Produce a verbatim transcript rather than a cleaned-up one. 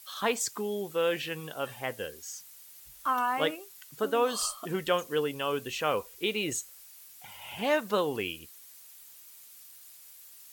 high school version of Heathers. I... Like, for those who don't really know the show, it is heavily